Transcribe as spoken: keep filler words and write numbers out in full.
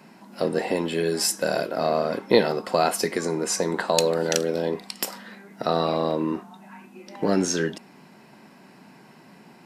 of the hinges that, uh, you know, the plastic isn't the same color and everything. Um, lenses are